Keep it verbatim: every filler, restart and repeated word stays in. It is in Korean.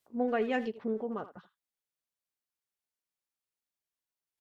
뭔가 이야기 궁금하다.